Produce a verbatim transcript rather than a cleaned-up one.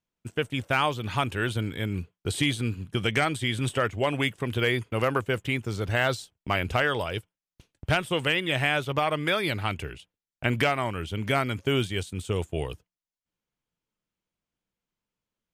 fifty thousand hunters, and in the season, the gun season starts one week from today, November fifteenth, as it has my entire life. Pennsylvania has about a million hunters and gun owners and gun enthusiasts and so forth.